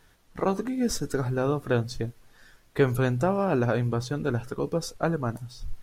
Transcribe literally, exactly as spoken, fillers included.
Rodríguez se trasladó a Francia, que enfrentaba la invasión de las tropas alemanas.